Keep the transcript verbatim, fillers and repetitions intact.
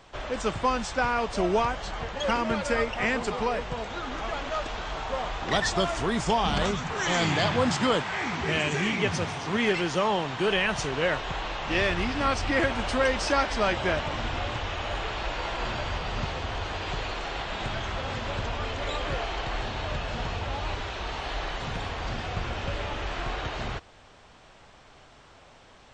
It's a fun style to watch, commentate, and to play. Lets the three fly, and that one's good. And he gets a three of his own. Good answer there. Yeah, and he's not scared to trade shots like that.